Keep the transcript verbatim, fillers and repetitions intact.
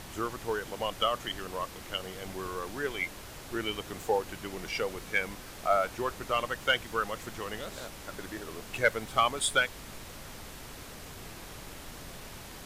Observatory at Lamont Dougherty here in Rockland County, and we're uh, really, really looking forward to doing the show with him. Uh, George Bogdanovic, thank you very much for joining us. Yeah, happy to be here with you. Kevin Thomas, thank